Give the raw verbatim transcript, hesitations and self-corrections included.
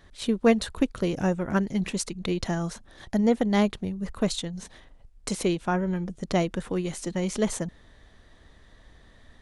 She went quickly over uninteresting details, and never nagged me with questions to see if I remembered the day before yesterday's lesson.